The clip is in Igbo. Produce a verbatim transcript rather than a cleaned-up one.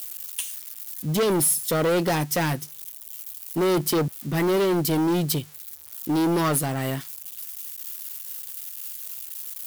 James chọrọ ịga Chad na-eche banyere njem ije n'ime ọzara ya.